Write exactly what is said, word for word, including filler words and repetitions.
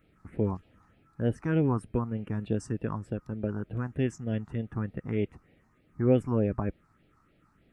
four. Asghari was born in Ganja City on September the twentieth, nineteen twenty-eight. He was lawyer by